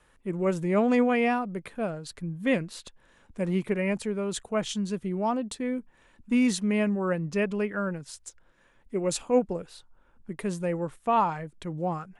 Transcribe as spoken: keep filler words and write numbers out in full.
It was the only way out because, convinced that he could answer those questions if he wanted to, these men were in deadly earnest. It was hopeless because they were five to one.